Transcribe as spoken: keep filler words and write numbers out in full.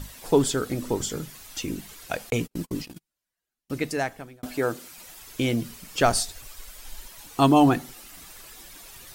closer and closer to a, a conclusion. We'll get to that coming up here in just a moment.